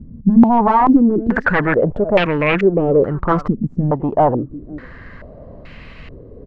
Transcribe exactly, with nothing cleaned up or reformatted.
Horizon went to the cupboard and took out a larger bottle and placed it beside the oven.